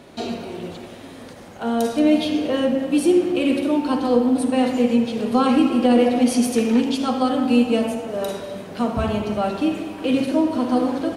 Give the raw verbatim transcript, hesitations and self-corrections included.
Demək, bizim elektron kataloqumuz bayaq dediyim kimi vahid idarəetmə sisteminin kitabların qeydiyyat komponenti var ki, elektron kataloqda